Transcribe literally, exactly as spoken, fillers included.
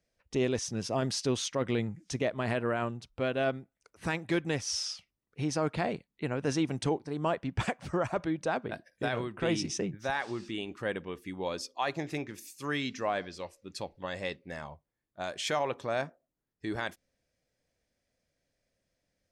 dear listeners, I'm still struggling to get my head around. But um, thank goodness he's okay. You know, there's even talk that he might be back for Abu Dhabi. That, that know, would crazy be scenes. That would be incredible if he was. I can think of three drivers off the top of my head now. Uh, Charles Leclerc, who had